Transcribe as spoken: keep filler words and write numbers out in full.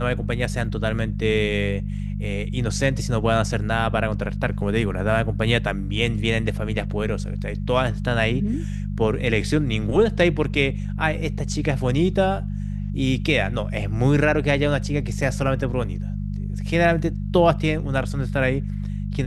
damas de compañía sean totalmente eh, inocentes y no puedan hacer nada para contrarrestar. Como te digo, las damas de compañía también vienen de familias poderosas, ¿cachai? Todas están ahí uh-huh. por elección, ninguna está ahí porque ah, esta chica es bonita y queda. No, es muy raro que haya una chica que sea solamente por bonita. Generalmente todas tienen una razón de estar ahí.